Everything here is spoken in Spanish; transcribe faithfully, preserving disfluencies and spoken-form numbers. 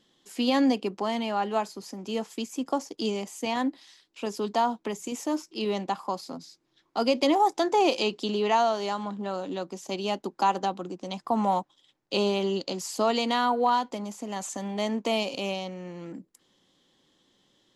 Confían de que pueden evaluar sus sentidos físicos y desean resultados precisos y ventajosos. Ok, tenés bastante equilibrado, digamos, lo, lo que sería tu carta, porque tenés como el, el sol en agua, tenés el ascendente en,